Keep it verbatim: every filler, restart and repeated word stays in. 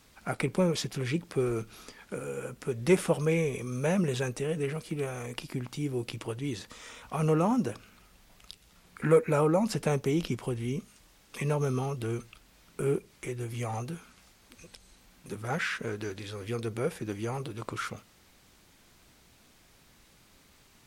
À quel point cette logique peut, euh, peut déformer même les intérêts des gens qui, qui cultivent ou qui produisent. En Hollande, le, la Hollande, c'est un pays qui produit énormément de œufs et de viande, de vache, de, disons, de viande de bœuf et de viande de cochon.